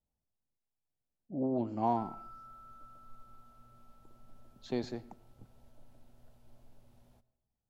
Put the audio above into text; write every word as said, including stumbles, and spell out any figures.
Uh, no. Sí, sí.